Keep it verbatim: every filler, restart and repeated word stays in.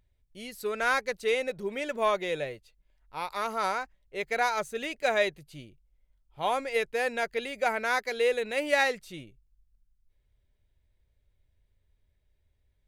ई सोनाक चेन धूमिल भऽ गेल अछि आ अहाँ एकरा असली कहैत छी? हम एतय नकली गहनाक लेल नहि आयल छी!